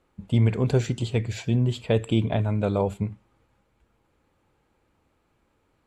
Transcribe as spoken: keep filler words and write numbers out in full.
die mit unterschiedlicher Geschwindigkeit gegeneinander laufen.